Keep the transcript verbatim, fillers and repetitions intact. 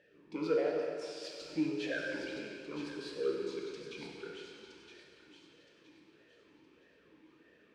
Does it have sixteen chapters? It goes to sixteen chapters.